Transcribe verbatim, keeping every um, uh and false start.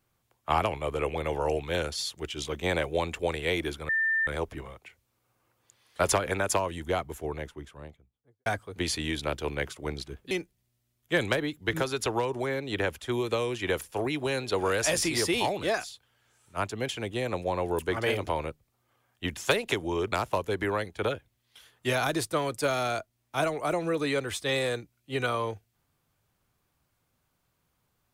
I don't know that a win over Ole Miss, which is, again, at one twenty-eight, is going to help you much. That's all, and that's all you've got before next week's ranking. Exactly. V C U's not till next Wednesday. I mean, Again, maybe because it's a road win, you'd have two of those. You'd have three wins over S E C, S E C opponents. Yeah. Not to mention, again, a one over a Big I Ten mean, opponent. You'd think it would. I thought they'd be ranked today. Yeah, I just don't. Uh, I don't. I don't really understand. You know,